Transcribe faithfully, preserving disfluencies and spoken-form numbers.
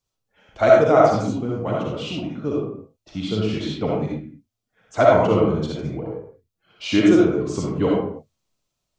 台科大曾组分完整的数理课，提升学习动力。采访专栏人陈廷伟，学这个有什么用？